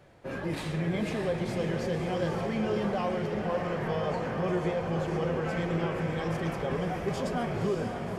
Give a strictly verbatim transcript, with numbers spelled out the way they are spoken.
The, the New Hampshire legislator said, you know, that three million dollars Department of uh, Motor Vehicles or whatever it's handing out from the United States government, it's just not good enough.